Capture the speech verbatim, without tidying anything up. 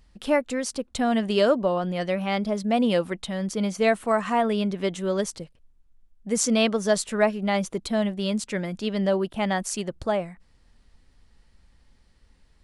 The characteristic tone of the oboe, on the other hand, has many overtones and is therefore highly individualistic. This enables us to recognize the tone of the instrument even though we cannot see the player.